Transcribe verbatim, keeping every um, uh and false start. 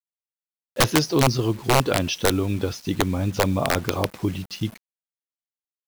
Es ist unsere Grundeinstellung, dass die Gemeinsame Agrarpolitik